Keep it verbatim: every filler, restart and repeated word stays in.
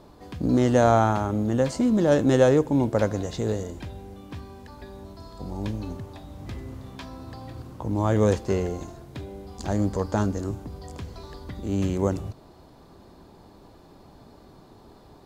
Me la, me la, sí, me la, me la dio como para que la lleve como un, como algo, este, algo importante, ¿no? Y bueno.